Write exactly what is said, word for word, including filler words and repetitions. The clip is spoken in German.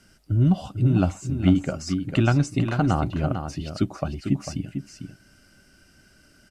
Noch in Las Vegas gelang es den Kanadiern, sich zu qualifizieren.